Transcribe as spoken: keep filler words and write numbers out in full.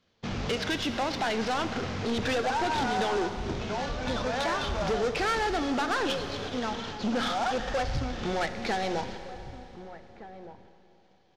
Est-ce que tu penses, par exemple, il peut y avoir quoi qui vit dans l'eau? Des requins. Des requins, là, dans mon barrage? Non. Non. Des poissons. Ouais, carrément. Ouais, carrément.